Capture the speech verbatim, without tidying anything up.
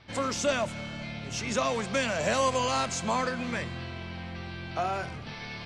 for herself, and she's always been a hell of a lot smarter than me. Uh,